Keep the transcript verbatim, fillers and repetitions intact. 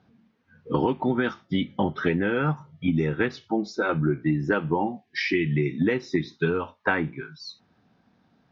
Reconverti entraîneur, il est responsable des avants chez les Leicester Tigers.